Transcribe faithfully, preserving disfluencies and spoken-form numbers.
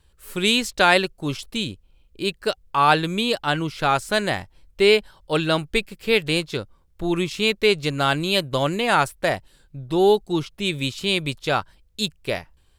Freestyle कुश्ती इक आलमी अनुशासन ऐ ते ओलंपिक खेढें च पुरशें ते जनानियें दौनें आस्तै दो कुश्ती विशें बिच्चा इक ऐ।